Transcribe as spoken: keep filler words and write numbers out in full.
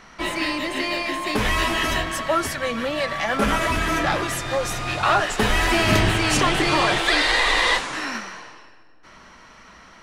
See, this is see. It's supposed to be me and Emma. That was supposed to be us. Start the car.